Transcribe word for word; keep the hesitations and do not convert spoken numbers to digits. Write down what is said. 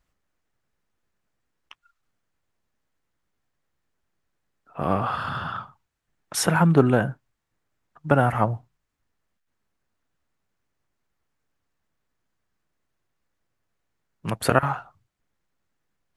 اه. بس الحمد لله. ربنا يرحمه. انا بصراحة